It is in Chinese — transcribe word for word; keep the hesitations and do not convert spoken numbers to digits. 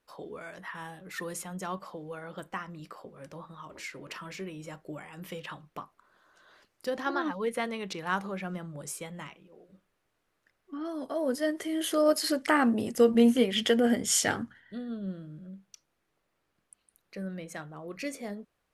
口味，他说香蕉口味和大米口味都很好吃，我尝试了一下，果然非常棒。就他们还会在那个 gelato 上面抹鲜奶油。哦哦，我之前听说就是大米做冰淇淋是真的很香。嗯，真的没想到，我之前